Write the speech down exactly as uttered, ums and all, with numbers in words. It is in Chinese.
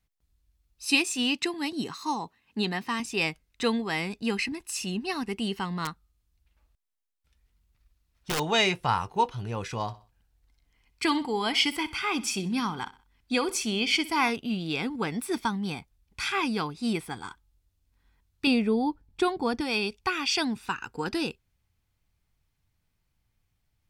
学习中文以后，你们发现中文有什么奇妙的地方吗？有位法国朋友说，中国实在太奇妙了，尤其是在语言文字方面，太有意思了。比如中国队大胜法国队，